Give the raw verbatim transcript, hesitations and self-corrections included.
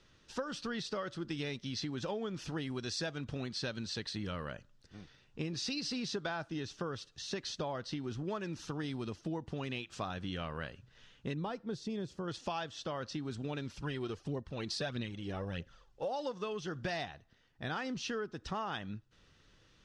First three starts with the Yankees, he was oh and three with a seven point seven six E R A. Mm. In C C Sabathia's first six starts, he was one and three with a four point eight five E R A. In Mike Mussina's first five starts, he was one and three with a four point seven eight E R A. All of those are bad. And I am sure at the time,